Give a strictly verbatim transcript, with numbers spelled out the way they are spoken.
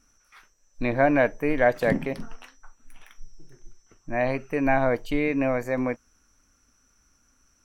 Nửa nửa tí là chả kia này tí nào hồi chi nữa sẽ một